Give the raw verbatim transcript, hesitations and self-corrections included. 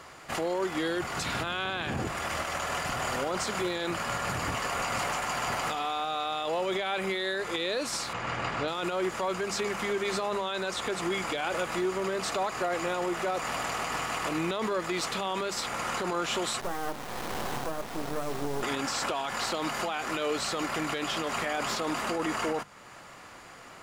for your time. Once again, uh, what we got here is, well, I know you've probably been seeing a few of these online. That's because we got a few of them in stock right now. We've got a number of these Thomas commercial style in stock. Some flat nose, some conventional cab, some forty-four